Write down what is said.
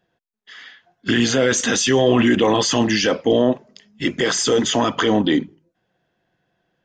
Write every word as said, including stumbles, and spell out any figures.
Les arrestations ont lieu dans l'ensemble du Japon et personnes sont appréhendées.